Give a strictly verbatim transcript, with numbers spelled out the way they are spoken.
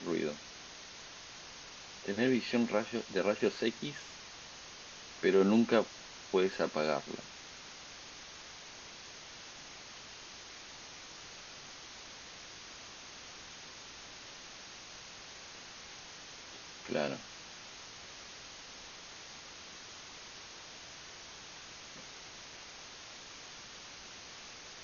ruido. Tener visión rayo, de rayos X, pero nunca puedes apagarla. Claro.